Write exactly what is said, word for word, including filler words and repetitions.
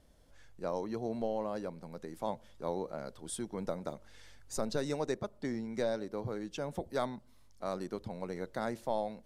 有 Yoho Mall 啦，有唔同嘅地方，有誒圖書館等等。神就係要我哋不斷嘅嚟到去將福音啊嚟到同我哋嘅街坊